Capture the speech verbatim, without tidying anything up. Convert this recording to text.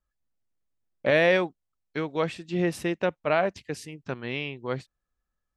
É, eu, eu gosto de receita prática, assim, também. Gosto.